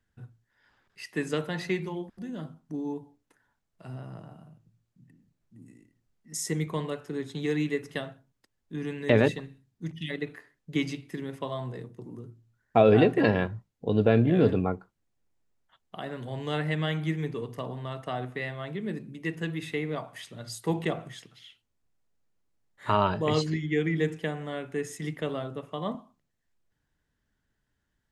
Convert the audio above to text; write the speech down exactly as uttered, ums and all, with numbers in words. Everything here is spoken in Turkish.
İşte zaten şey de oldu ya bu aa, semikondaktörler için yarı iletken ürünler Evet. için üç aylık geciktirme falan da yapıldı. Ha, öyle mi? Erteleme. Onu ben bilmiyordum Evet. bak. Aynen onlar hemen girmedi o ta onlar tarifeye hemen girmedi. Bir de tabii şey yapmışlar. Stok yapmışlar. Ha Bazı işte yarı iletkenlerde, silikalarda falan